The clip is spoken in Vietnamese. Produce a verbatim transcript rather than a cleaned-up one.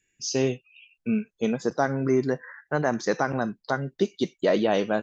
C. Ừ, thì nó sẽ tăng đi lên, nó làm sẽ tăng làm tăng tiết dịch dạ dày và